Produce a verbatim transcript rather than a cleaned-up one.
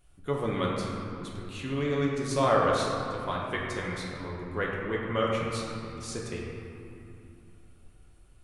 The government was peculiarly desirous to find victims among the great Whig merchants in the city.